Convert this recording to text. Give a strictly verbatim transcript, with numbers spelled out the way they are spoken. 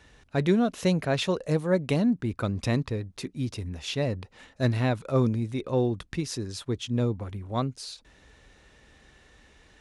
I do not think I shall ever again be contented to eat in the shed, and have only the old pieces which nobody wants.